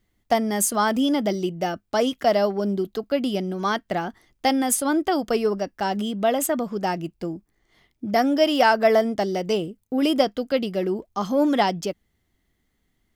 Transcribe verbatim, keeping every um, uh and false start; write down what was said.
ತನ್ನ ಸ್ವಾಧೀನದಲ್ಲಿದ್ದ ಪೈಕರ ಒಂದು ತುಕಡಿಯನ್ನು ಮಾತ್ರ ತನ್ನ ಸ್ವಂತ ಉಪಯೋಗಕ್ಕಾಗಿ ಬಳಸಬಹುದಾಗಿತ್ತು, ಡಂಗರಿಯಾಗಳಂತಲ್ಲದೆ ಉಳಿದ ತುಕಡಿಗಳು ಅಹೋಮ್ ರಾಜ್ಯಕ್ಕೆ ಸೇರಿದವು.